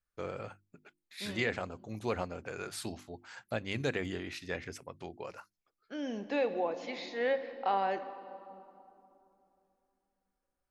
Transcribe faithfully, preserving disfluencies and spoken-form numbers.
呃职业上的、工作上的的束缚。那您的这个业余时间是怎么度过的？嗯，对，我其实呃